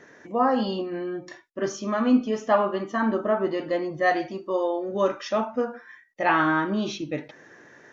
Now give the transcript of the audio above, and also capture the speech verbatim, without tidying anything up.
Poi mh, prossimamente io stavo pensando proprio di organizzare tipo un workshop tra amici perché